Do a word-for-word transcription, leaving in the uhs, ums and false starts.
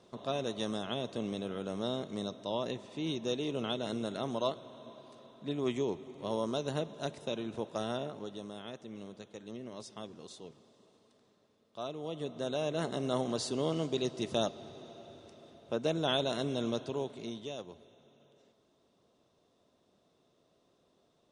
وقال جماعات من العلماء من الطوائف فيه دليل على أن الأمر للوجوب، وهو مذهب أكثر الفقهاء وجماعات من المتكلمين وأصحاب الأصول. قالوا وجه الدلالة أنه مسنون بالاتفاق، فدل على أن المتروك إيجابه.